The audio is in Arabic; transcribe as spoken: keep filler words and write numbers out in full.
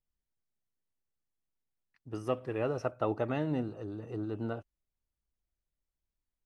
بالظبط، الرياضه ثابته، وكمان ال ال ال